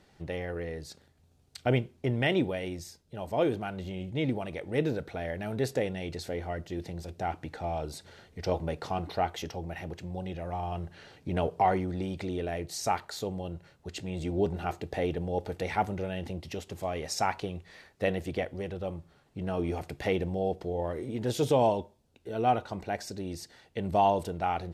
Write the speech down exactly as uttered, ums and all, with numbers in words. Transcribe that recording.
there is, I mean, in many ways, you know, if I was managing, you nearly want to get rid of the player. Now, in this day and age, it's very hard to do things like that because you're talking about contracts, you're talking about how much money they're on. You know, are you legally allowed to sack someone, which means you wouldn't have to pay them up if they haven't done anything to justify a sacking. Then if you get rid of them, you know, you have to pay them up, or there's just all a lot of complexities involved in that. And